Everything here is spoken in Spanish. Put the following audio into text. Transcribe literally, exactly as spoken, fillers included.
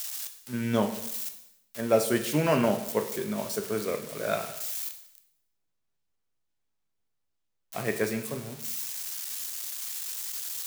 No. En la Switch uno no, porque no, ese procesador no le da. A G T A cinco no.